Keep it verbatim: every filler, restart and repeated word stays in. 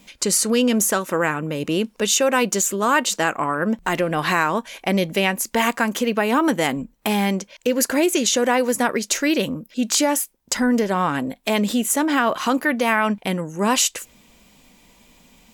to swing himself around maybe, but Shodai dislodged that arm, I don't know how, and advanced back on Kiribayama then. And it was crazy. Shodai was not retreating. He just turned it on, and he somehow hunkered down and rushed